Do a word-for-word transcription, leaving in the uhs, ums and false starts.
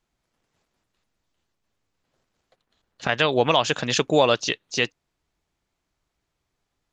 反正我们老师肯定是过了阶阶